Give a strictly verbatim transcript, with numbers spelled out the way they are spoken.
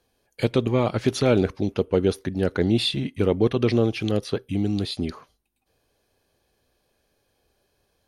Это два официальных пункта повестки дня Комиссии, и работа должна начинаться именно с них.